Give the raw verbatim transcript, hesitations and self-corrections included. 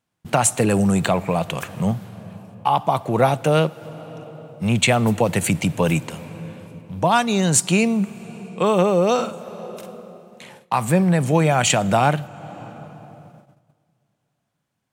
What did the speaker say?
tastele unui calculator, nu? Apa curată nici ea nu poate fi tipărită. Banii, în schimb, uh, uh, uh. avem nevoie așadar